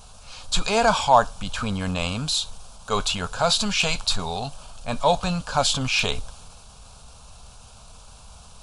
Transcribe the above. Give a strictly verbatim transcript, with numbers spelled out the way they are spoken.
To add a heart between your names, go to your Custom Shape tool and open Custom Shape.